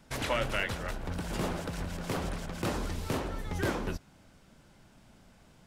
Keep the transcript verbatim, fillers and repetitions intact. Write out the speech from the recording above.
Five bags, right?